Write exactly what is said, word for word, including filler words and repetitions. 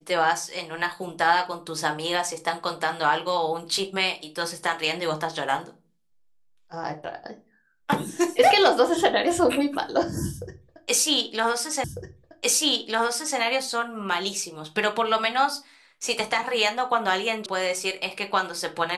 te vas en una juntada con tus amigas y están contando algo o un chisme y todos están riendo y vos estás llorando? Ay, ray. Es que los dos escenarios son muy malos. Eh, Sí, los dos escen- eh, sí, los dos escenarios son malísimos, pero por lo menos si te estás riendo cuando alguien puede decir es que cuando se pone